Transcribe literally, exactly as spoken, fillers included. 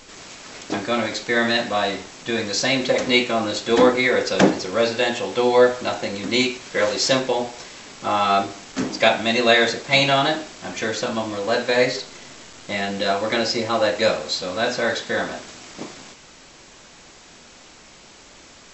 I'm going to experiment by doing the same technique on this door here. It's a, it's a residential door, nothing unique, fairly simple. Um, it's got many layers of paint on it. I'm sure some of them are lead based, and uh, we're going to see how that goes. So that's our experiment.